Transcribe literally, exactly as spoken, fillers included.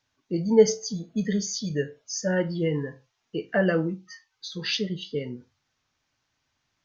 Les dynasties idrisside, saadienne et alaouite sont chérifiennes.